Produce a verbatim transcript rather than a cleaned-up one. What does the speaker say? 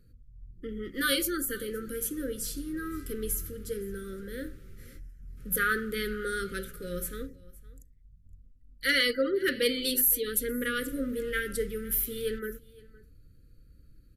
Mm-hmm. No, io sono stata in un paesino vicino che mi sfugge il nome, Zandem qualcosa. Eh, comunque è bellissimo, sembrava tipo un villaggio di un film.